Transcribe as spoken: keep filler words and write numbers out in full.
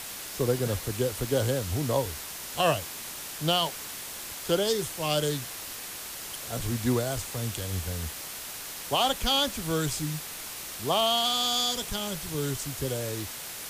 So they're going to forget forget him. Who knows? All right. Now, today is Friday, as we do Ask Frank Anything. A lot of controversy. A lot of controversy today